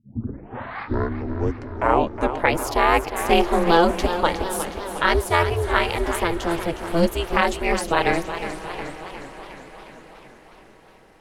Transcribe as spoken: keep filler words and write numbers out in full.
Write the price tag, say hello to Quince. I'm snagging high-end essentials like cozy cashmere sweaters,